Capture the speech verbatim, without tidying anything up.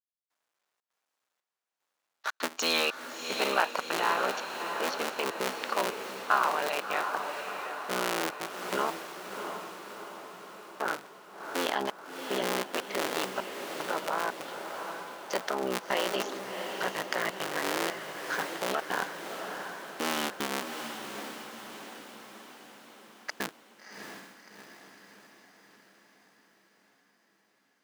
จริงเป็นบัตรธรรมดาก็ไม่ใช่เป็นของข้าวอะไรเงี้ยค่ะอืมเนาะค่ะมีอันไหนยังนึกไม่ถึงอีกบ้างแบบว่าจะต้องใช้ในสถานการณ์อย่างนั้นค่ะเพราะว่า